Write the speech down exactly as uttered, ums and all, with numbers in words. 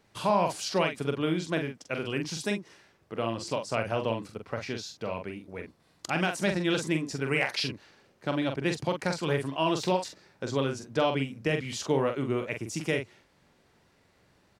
half strike for the Blues made it a little interesting, but on the slot side held on for the precious Derby win. I'm Matt Smith and you're listening to The Reaction. Coming up in this podcast, we'll hear from Arne Slot, as well as Derby debut scorer Ugo Ekitike.